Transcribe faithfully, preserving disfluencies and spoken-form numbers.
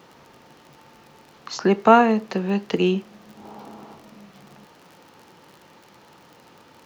слепая тв три